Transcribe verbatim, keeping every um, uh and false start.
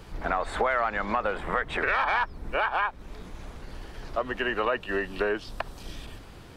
And I'll swear on your mother's virtue. I'm beginning to like you, Ingles.